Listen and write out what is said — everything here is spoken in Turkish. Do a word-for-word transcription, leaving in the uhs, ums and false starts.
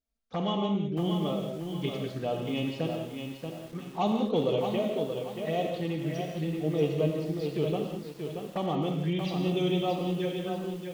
tamamen bununla geçmesi lazım. Yani sen, yani sen anlık olarak anlık ya, olarak ya, eğer ki vücut dilinin onu ezberlemesini istiyorsan, istiyorsan tamamen gün içinde de öyle davranınca, öyle davranınca